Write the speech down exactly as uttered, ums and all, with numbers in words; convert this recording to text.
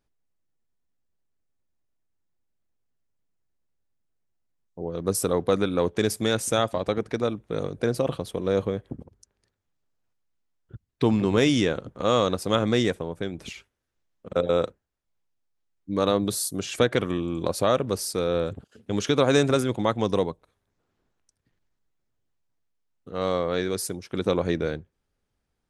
هو بس لو بدل لو التنس مية الساعة فأعتقد كده الب- التنس أرخص ولا إيه يا أخويا؟ تمنمية؟ اه أنا سامعها مية فما فهمتش. آه ما أنا بس مش فاكر الأسعار، بس آه المشكلة الوحيدة إن أنت لازم يكون معاك مضربك. اه هي دي بس مشكلتها الوحيدة يعني.